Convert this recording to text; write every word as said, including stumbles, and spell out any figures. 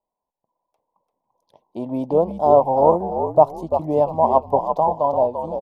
Il lui donne un rôle particulièrement important dans la vie